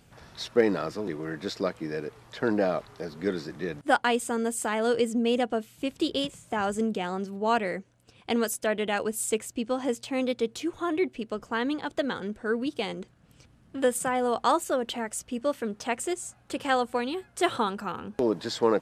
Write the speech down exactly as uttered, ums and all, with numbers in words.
spray nozzle. We were just lucky that it turned out as good as it did. The ice on the silo is made up of fifty-eight thousand gallons of water. And what started out with six people has turned into two hundred people climbing up the mountain per weekend. The silo also attracts people from Texas to California to Hong Kong. People just want to